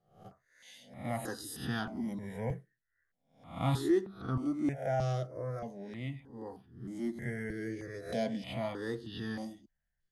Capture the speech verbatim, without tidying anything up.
on va satisfaire tous mes besoins. Ensuite, un peu plus tard, on a voulu, bon, vu que je m'étais habitué avec, j'ai